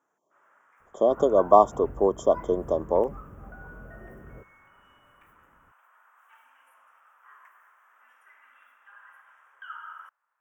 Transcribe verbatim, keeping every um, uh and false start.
Can I take a bus to Po Chiak Keng Temple?